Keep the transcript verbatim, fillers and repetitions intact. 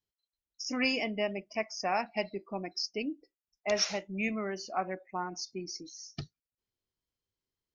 Three endemic taxa had become extinct, as had numerous other plant species.